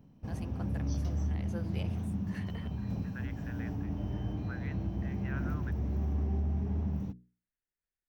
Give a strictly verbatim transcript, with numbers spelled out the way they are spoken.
nos encontremos en uno de esos viajes. Estaría excelente. Muy bien, eh, ya luego me